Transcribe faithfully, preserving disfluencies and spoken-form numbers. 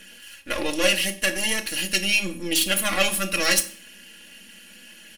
لا والله الحته ديت الحته دي مش نافعه قوي، فانت لو عايز